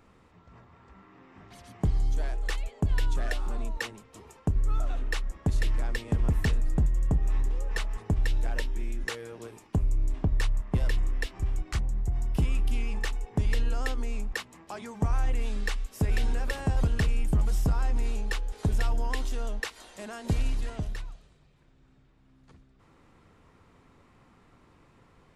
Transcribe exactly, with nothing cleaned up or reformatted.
Trap, trap, money, penny. This shit got me in my feelings. Gotta be real with it. Yeah. Kiki, do you love me? Are you riding? Say you never ever leave from beside me. Cause I want you, and I need you.